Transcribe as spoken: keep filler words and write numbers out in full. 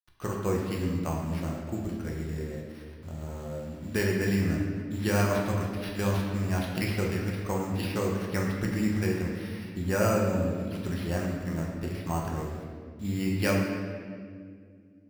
крутой фильм, там, не знаю, Кубрика или э, Дэвида Лина. Я настолько впечатлен, что у меня встреча решить кого-нибудь еще, с кем-то поделиться этим. Я с друзьями, например, пересматриваю. И я